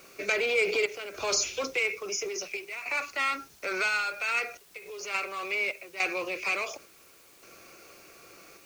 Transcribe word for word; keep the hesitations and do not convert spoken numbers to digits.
برای گرفتن پاسپورت به پلیس به اضافه ده رفتم و بعد گذرنامه در واقع فراخ